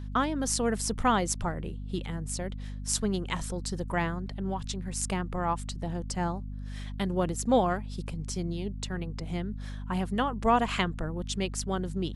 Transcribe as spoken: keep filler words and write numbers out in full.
"I am a sort of surprise party," he answered, swinging Ethel to the ground and watching her scamper off to the hotel. "And what is more," he continued, turning to him, "I have not brought a hamper, which makes one of me.